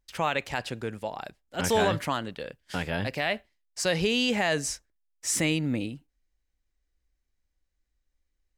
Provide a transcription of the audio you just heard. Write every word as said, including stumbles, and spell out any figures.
try to catch a good vibe. That's okay. all I'm trying to do. Okay. Okay. So he has seen me